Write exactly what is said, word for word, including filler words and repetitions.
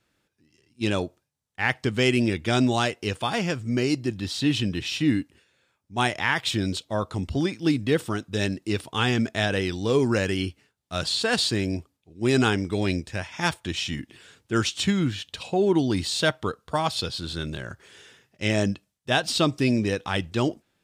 you know, activating a gun light, if I have made the decision to shoot, my actions are completely different than if I am at a low ready assessing when I'm going to have to shoot. There's two totally separate processes in there. And that's something that I don't